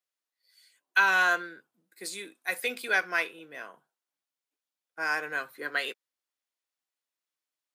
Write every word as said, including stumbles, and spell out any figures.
Um, because you, I think you have my email. Uh, I don't know if you have my email.